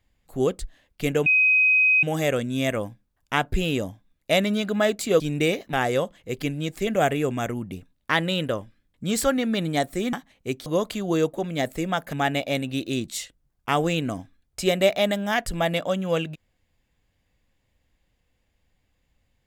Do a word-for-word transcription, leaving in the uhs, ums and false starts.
kuot kendo mohero nyiero. Apiyo en nying ma itiyo kinde mayo e kind nyithindo ariyo ma rude. Anindo nyiso ni min nyathi e kigo kiwuoyo kuom nyathi mane en gi ich. Awino tiende en ng'at mane onyuol gi